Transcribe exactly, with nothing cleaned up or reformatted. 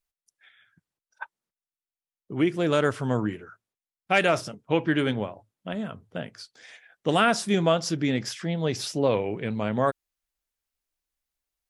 The weekly letter from a reader. Hi, Dustin. Hope you're doing well. I am. Thanks. The last few months have been extremely slow in my market.